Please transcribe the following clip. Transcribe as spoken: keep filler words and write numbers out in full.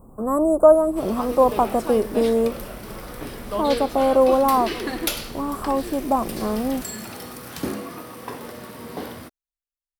หน้านี้ก็ยังเห็นทำตัวปกติดีเราจะไปรู้หรอกว่าเขาคิดแบบนั้น